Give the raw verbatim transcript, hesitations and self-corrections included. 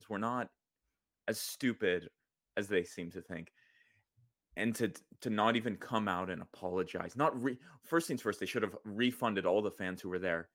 were not as stupid as they seem to think. And to to not even come out and apologize. Not re- First things first, they should have refunded all the fans who were there